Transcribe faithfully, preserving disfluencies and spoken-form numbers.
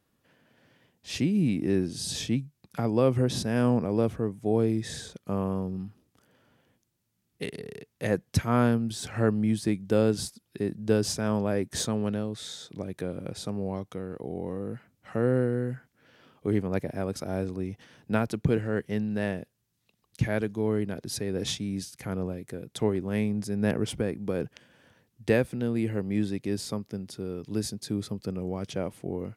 she is, she, I love her sound. I love her voice. Um, it, at times her music does, it does sound like someone else, like a Summer Walker or her, or even like a Alex Isley. Not to put her in that category, not to say that she's kind of like a Tory Lanez in that respect, but definitely her music is something to listen to, something to watch out for.